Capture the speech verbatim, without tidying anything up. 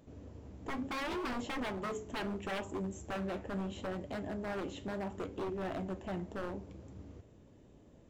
The very mention of this term draws instant recognition and acknowledgement of the area and the temple.